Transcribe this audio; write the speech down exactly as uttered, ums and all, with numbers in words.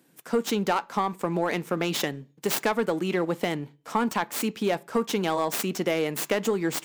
coaching dot com for more information. Discover the leader within. Contact C P F Coaching L L C today and schedule your